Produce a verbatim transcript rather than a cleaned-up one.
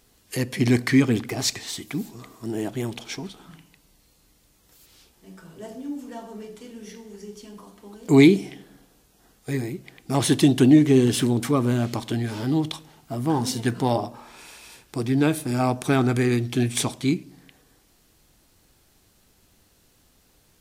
Et puis le cuir et le casque, c'est tout. On n'a rien autre chose. D'accord. La tenue, vous la remettez le jour où vous étiez incorporé? Oui. Oui, oui. Alors c'était une tenue qui, souvent de fois, avait appartenu à un autre. Avant, ah, c'était pas, pas du neuf. Et après, on avait une tenue de sortie.